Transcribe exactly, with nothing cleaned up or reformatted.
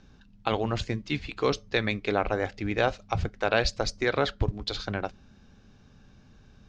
Algunos científicos temen que la radiactividad afectará estas tierras por muchas generaciones.